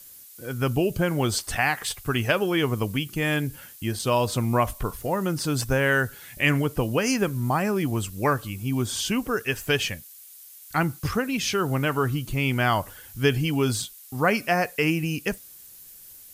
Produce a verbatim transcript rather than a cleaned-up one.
the bullpen was taxed pretty heavily over the weekend. You saw some rough performances there. And with the way that Miley was working, he was super efficient. I'm pretty sure whenever he came out that he was right at eighty, if